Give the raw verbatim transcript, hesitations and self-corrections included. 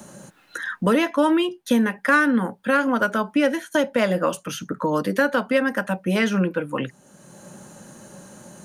Μπορεί ακόμη και να κάνω πράγματα τα οποία δεν θα τα επέλεγα ως προσωπικότητα, τα οποία με καταπιέζουν υπερβολικά.